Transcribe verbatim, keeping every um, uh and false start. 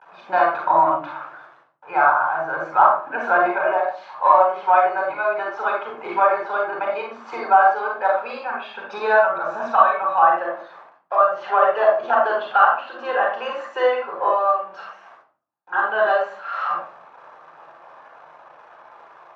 Flat und ja, also es war, das war die Hölle. Und ich wollte dann immer wieder zurück, ich wollte zurück, mein Lebensziel war zurück nach Wien und studieren und das, das mache ich noch heute. Und ich wollte, ich habe dann Sprachen studiert, Anglistik und anderes.